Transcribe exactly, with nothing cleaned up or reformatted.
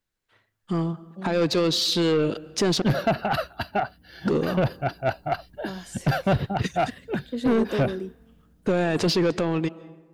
嗯，还有就是健身歌。哇塞，这是一个动力。对，这是一个动力。